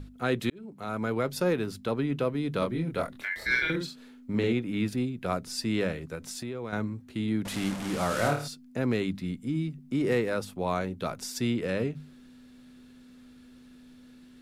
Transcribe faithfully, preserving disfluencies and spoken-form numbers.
I do. Uh, my website is w w w dot computers made easy dot c a. That's C O M P U T E R S M A D E E A S Y dot C A.